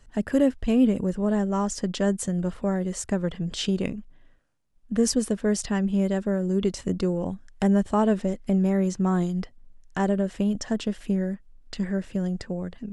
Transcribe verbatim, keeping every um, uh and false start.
I could have paid it with what I lost to Judson before I discovered him cheating. This was the first time he had ever alluded to the duel, and the thought of it in Mary's mind added a faint touch of fear to her feeling toward him.